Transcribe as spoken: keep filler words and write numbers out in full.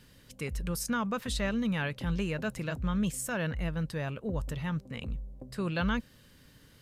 Då snabba försäljningar kan leda till att man missar en eventuell återhämtning. Tullarna